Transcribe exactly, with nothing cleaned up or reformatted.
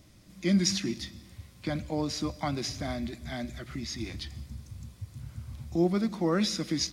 in the street can also understand and appreciate. Over the course of his